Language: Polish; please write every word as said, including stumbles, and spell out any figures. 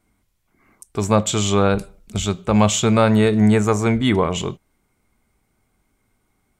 To znaczy, że, że ta maszyna nie, nie zazębiła, że